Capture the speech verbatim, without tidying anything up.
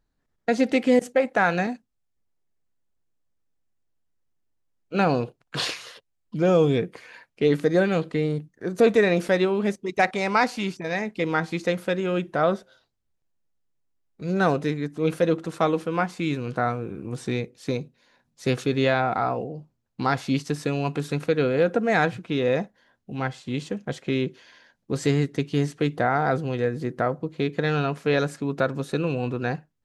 A gente tem que respeitar, né? Não, não, velho. Quem é inferior não, quem... Eu tô entendendo, inferior respeitar quem é machista, né? Quem é machista é inferior e tal. Não, tem que- o inferior que tu falou foi machismo, tá? Você se, se referia ao machista ser uma pessoa inferior. Eu também acho que é o machista. Acho que você tem que respeitar as mulheres e tal, porque, querendo ou não, foi elas que botaram você no mundo, né?